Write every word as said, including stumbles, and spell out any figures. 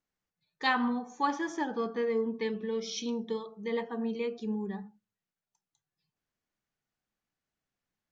Kamo fue sacerdote de un templo Shinto de la familia Kimura.